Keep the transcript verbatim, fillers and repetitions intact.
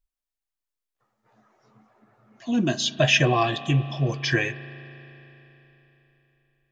Clement specialised in portrait.